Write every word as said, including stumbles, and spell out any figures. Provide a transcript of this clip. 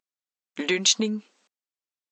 lynchning